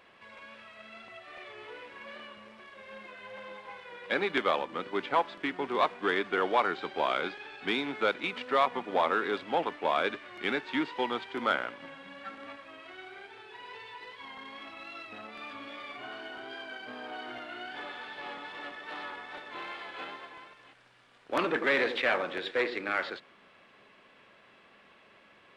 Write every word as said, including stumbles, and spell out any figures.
Any development which helps people to upgrade their water supplies means that each drop of water is multiplied in its usefulness to man. One of the greatest challenges facing our society